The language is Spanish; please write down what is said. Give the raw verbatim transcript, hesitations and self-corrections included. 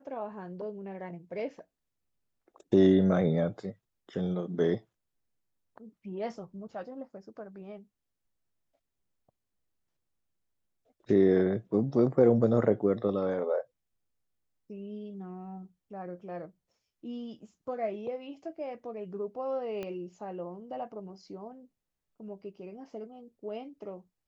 trabajando en una gran empresa. Sí, imagínate, quién los ve. Y esos muchachos les fue súper bien. Sí, fue- fue- fueron buenos recuerdos, la verdad. Sí, no, claro, claro. Y s- por ahí he visto que por el grupo del salón de la promoción, como que quieren hacer un encuentro.